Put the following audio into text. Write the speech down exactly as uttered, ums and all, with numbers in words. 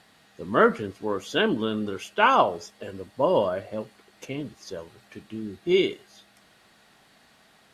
The merchants were assembling their stalls, and the boy helped the candy seller to do his.